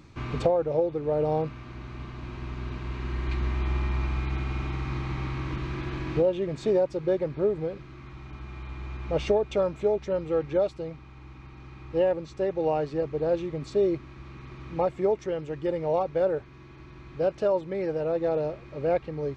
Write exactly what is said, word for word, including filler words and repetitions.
It's hard to hold it right on. Well, as you can see, that's a big improvement. My short-term fuel trims are adjusting. They haven't stabilized yet, but as you can see, my fuel trims are getting a lot better. That tells me that I got a, a vacuum leak.